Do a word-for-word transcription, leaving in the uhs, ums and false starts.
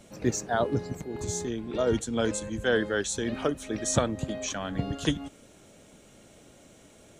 this out. Looking forward to seeing loads and loads of you very, very soon. Hopefully the sun keeps shining. We keep